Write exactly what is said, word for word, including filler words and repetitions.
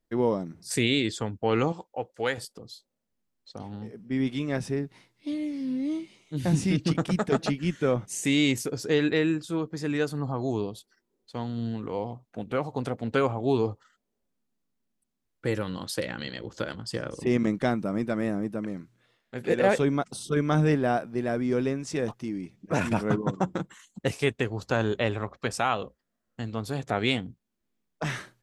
y Bogan. Sí, son polos opuestos. Son... B B King hace... Así, chiquito, chiquito. Sí, so- él, él- su especialidad son los agudos. Son los punteos o contrapunteos agudos. Pero no sé, a mí me gusta demasiado. Sí, me encanta, a mí también, a mí también. Eh, eh, Pero eh, soy más, soy más de la, de la violencia de Stevie, de Stevie Ray Vaughan. Es que te gusta el, el rock pesado. Entonces está bien.